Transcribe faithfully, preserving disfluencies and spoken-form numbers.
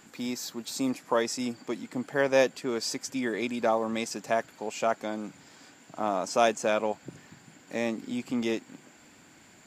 piece, which seems pricey, but you compare that to a sixty or eighty dollar Mesa Tactical shotgun uh, side saddle, and you can get